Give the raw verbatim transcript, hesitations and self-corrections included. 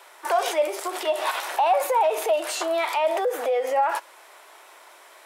todos eles porque essa receitinha é dos deuses, ó.